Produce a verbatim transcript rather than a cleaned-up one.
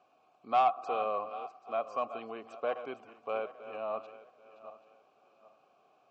not uh, not something we expected, but you know.